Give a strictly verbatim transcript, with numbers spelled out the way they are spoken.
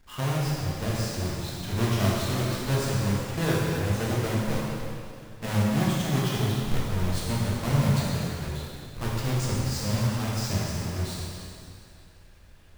Highest and best schools to which I'm so explicitly pivot has ever been put, and used to which it was put when we speak of elements characters, partakes of the same high sense of mercy.